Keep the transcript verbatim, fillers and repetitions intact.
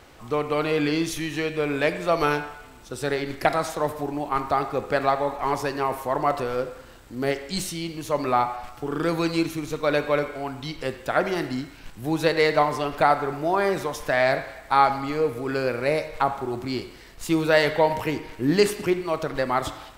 de donner les sujets de l'examen, ce serait une catastrophe pour nous en tant que pédagogues, enseignants, formateurs. Mais ici, nous sommes là pour revenir sur ce que les collègues ont dit et très bien dit, vous aider dans un cadre moins austère à mieux vous le réapproprier. Si vous avez compris l'esprit de notre démarche